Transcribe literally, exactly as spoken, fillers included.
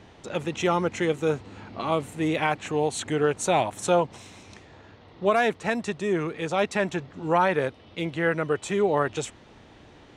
of the geometry of the of the actual scooter itself. So what I tend to do is I tend to ride it in gear number two, or just